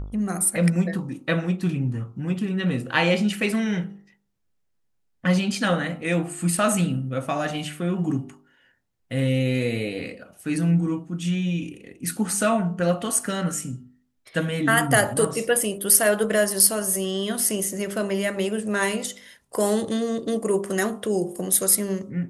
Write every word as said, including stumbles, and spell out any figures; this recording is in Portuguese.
Que massa, É cara. muito, é muito linda, muito linda mesmo. Aí a gente fez um. A gente não, né? Eu fui sozinho. Eu falo a gente foi o grupo. É, fez um grupo de excursão pela Toscana, assim. Que também é Ah, tá. linda. Tu, tipo Nossa. assim, tu saiu do Brasil sozinho, sim, sem família e amigos, mas com um, um grupo, né? Um tour, como se fosse um.